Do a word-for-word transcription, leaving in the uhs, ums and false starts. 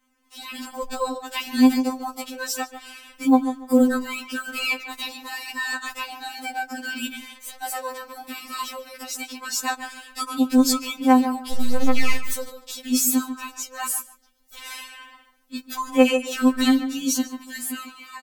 出会いのことを当たり前だと思ってきました。でも、コロナの影響で当たり前が当たり前でなくなり、様々な問題が表面出してきました。特に当事現代の気になるその厳しさを感じます。一方で、業界経営者の皆さんや